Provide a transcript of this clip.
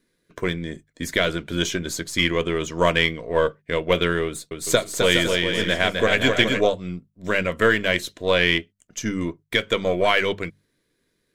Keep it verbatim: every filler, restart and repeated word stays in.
putting the, these guys in position to succeed, whether it was running or, you know, whether it was, it was set, set plays, plays in the half court. I did think Walton ran a very nice play to get them a wide open